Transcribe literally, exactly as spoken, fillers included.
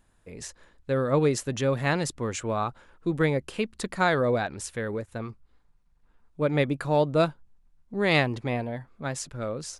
There are always the Johannesbourgeois, who bring a Cape to Cairo atmosphere with them. What may be called the Rand manner, I suppose.